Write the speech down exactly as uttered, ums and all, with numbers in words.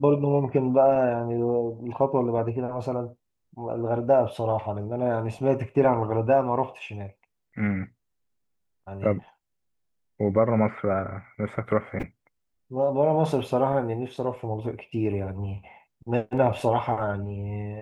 برضه ممكن بقى يعني الخطوة اللي بعد كده مثلا الغردقة بصراحة، لأن أنا يعني سمعت كتير عن الغردقة، ما روحتش هناك امم يعني. طب وبره مصر بقى نفسك تروح فين؟ برا مصر بصراحة يعني نفسي أروح في مناطق كتير يعني، منها بصراحة يعني